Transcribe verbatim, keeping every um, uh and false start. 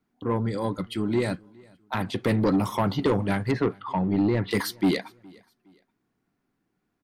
โรมิโอกับจูเลียตอาจจะเป็นบทละครที่โด่งดังที่สุดของวิลเลียมเชกสเปียร์